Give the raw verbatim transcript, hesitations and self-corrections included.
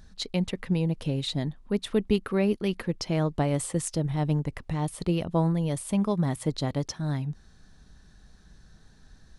intercommunication, which would be greatly curtailed by a system having the capacity of only a single message at a time.